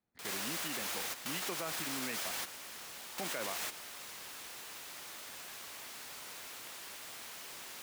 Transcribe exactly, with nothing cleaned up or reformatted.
人気イベントミート・ザ・フィルムメーカー。今回は